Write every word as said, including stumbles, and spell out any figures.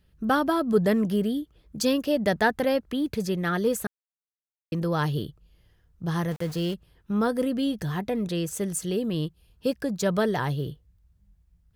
बाबा बुदन गिरि, जंहिं खे दत्तात्रेय पीठ जे नाले सां वेंदो आहे, भारत जे मग़रिबी घाटनि जे सिलसिले में हिकु जबलु आहे।